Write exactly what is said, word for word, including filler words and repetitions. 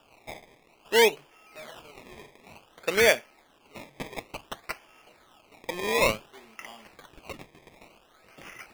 Ooh. Come here. Ooh.